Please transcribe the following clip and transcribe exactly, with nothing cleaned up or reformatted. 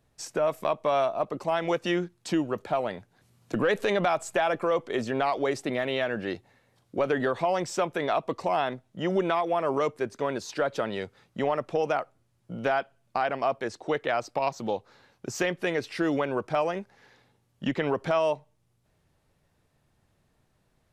stuff up a, up a climb with you to rappelling. The great thing about static rope is you're not wasting any energy. Whether you're hauling something up a climb, you would not want a rope that's going to stretch on you. You want to pull that, that item up as quick as possible. The same thing is true when rappelling. You can rappel